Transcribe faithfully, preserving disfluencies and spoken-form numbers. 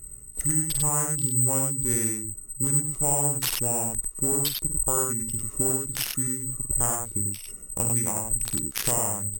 Three times in one day, Windfall and Swamp forced the party to ford the stream for passage on the opposite side.